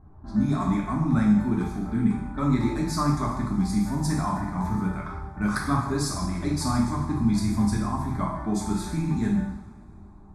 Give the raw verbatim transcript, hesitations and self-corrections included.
Nie aan die aanlyn kode voldoen nie, kan jy die Uitsaaiklagtekommissie van Suid-Afrika verwittig. Rig klagtes aan die Uitsaaiklagtekommissie van Suid-Afrika, posbus vier een